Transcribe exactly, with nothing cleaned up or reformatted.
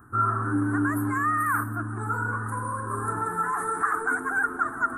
Labas na!